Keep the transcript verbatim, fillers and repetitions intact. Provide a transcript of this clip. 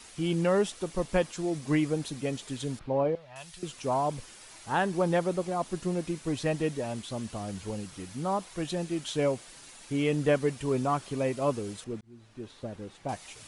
He nursed a perpetual grievance against his employer and his job, and whenever the opportunity presented, and sometimes when it did not present itself, he endeavored to inoculate others with his dissatisfaction.